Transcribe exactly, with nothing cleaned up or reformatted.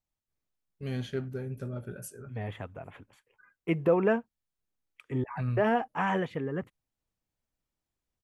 ماشي، ابدأ انت بقى في الأسئلة. ماشي، هبدأ انا في الأسئلة. إيه الدولة اللي مم. عندها اعلى شلالات؟